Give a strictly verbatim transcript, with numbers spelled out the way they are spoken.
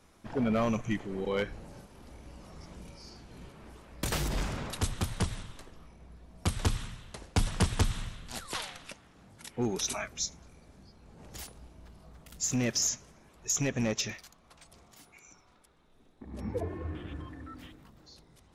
You couldn't have known the people, boy. Ooh, snipes. Snips. They're snipping at you.